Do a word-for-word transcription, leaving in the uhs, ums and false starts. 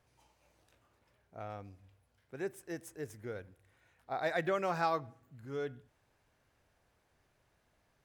Um, but it's it's it's good. I, I don't know how good